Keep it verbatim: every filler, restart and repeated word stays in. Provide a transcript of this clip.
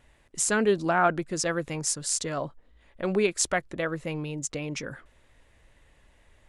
It sounded loud because everything's so still, and we expect that everything means danger.